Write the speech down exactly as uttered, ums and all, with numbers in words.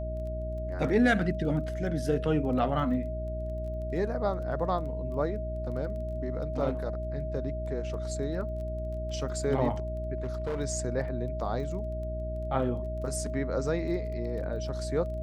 طب ايه يعني اللعبه دي بتبقى بتتلعب ازاي طيب، ولا عباره عن ايه؟ هي لعبة عن- عبارة عن اونلاين، تمام. بيبقى انت اه. ك... انت ليك شخصية. الشخصية دي انت اه. بتختار السلاح اللي انت عايزه. ايوه. بس بيبقى زي ايه إيه، شخصيات